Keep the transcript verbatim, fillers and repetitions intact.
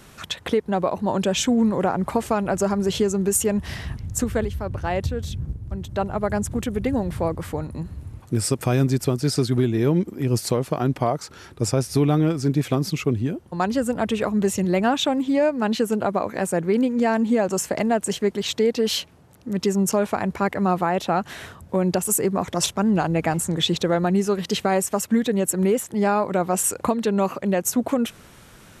klebten aber auch mal unter Schuhen oder an Koffern, also haben sich hier so ein bisschen zufällig verbreitet und dann aber ganz gute Bedingungen vorgefunden. Jetzt feiern Sie zwanzigstes Jubiläum Ihres Zollverein-Parks. Das heißt, so lange sind die Pflanzen schon hier? Manche sind natürlich auch ein bisschen länger schon hier, manche sind aber auch erst seit wenigen Jahren hier. Also es verändert sich wirklich stetig mit diesem Zollverein-Park immer weiter. Und das ist eben auch das Spannende an der ganzen Geschichte, weil man nie so richtig weiß, was blüht denn jetzt im nächsten Jahr oder was kommt denn noch in der Zukunft.